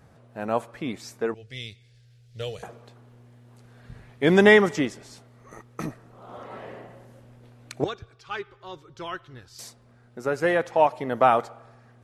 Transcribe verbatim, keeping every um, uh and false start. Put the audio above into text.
and of peace there will be no end. In the name of Jesus. What type of darkness is Isaiah talking about